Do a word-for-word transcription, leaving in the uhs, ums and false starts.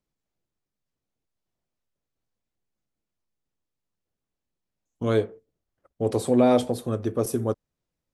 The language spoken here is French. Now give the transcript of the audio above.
Ouais. Bon, attention, là, je pense qu'on a dépassé le mois.